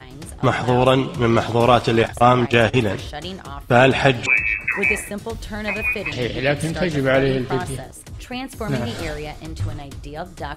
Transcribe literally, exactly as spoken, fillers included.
محظورا من محظورات الإحرام جاهلا، فالحج لكن تجب عليه الفدية.